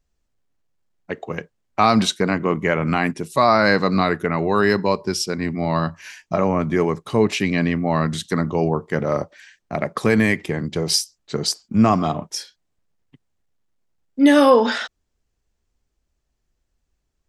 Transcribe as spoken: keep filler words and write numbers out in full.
I quit. I'm just going to go get a nine to five. I'm not going to worry about this anymore. I don't want to deal with coaching anymore. I'm just going to go work at a, at a clinic and just, just numb out. No.